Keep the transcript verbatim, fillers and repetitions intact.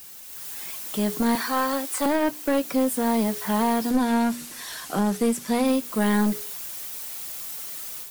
Give my heart a break, 'cause I have had enough of this playground.